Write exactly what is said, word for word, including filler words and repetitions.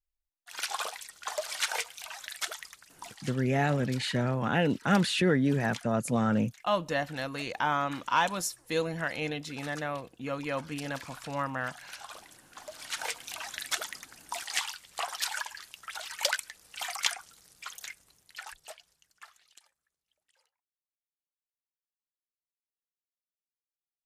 The reality show. I'm I'm sure you have thoughts, Lonnie. Oh, definitely. Um, I was feeling her energy, and I know Yo-Yo being a performer.